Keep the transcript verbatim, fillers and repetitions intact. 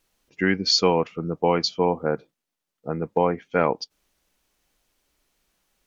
He drew the sword from the boy's forehead, and the boy felt.